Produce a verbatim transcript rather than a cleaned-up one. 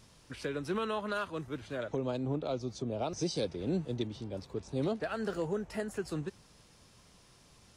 stellt uns immer noch nach und wird schneller. Hol meinen Hund also zu mir ran, sicher den, indem ich ihn ganz kurz nehme. Der andere Hund tänzelt so ein bisschen.